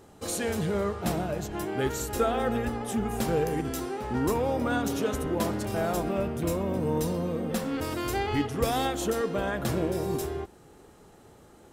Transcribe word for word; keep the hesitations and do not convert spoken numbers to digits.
In her eyes, they've started to fade. Romance just walked out the door. He drives her back home.